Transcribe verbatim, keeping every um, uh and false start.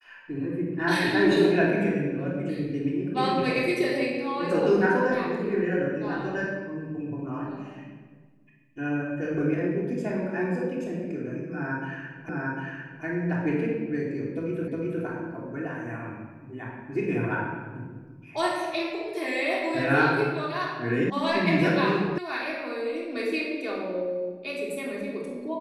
Mình thấy phim à, hay ví dụ như là phim truyền hình, nói phim truyền hình thì mình nghĩ phim Vâng, truyền mấy cái hình phim truyền hình thôi, đầu xong rồi tư khá tốt đấy, mình có nghĩ phim đấy là đầu tư khá tốt vâng, đấy, không không không nói. vâng. Ờ, cái- bởi vì anh cũng thích xem, anh rất thích xem cái kiểu đấy, và mà anh đặc biệt thích về kiểu tâm lý tội phạm cộng với lại à, gì ạ? Giết người hàng loạt. Ôi, em cũng thế. Ui, Thế em rất là á, thích luôn á. người đấy Ôi, phim em gì thích nhá, lắm. Nhưng mà em mới mấy phim kiểu em chỉ xem mấy phim của Trung Quốc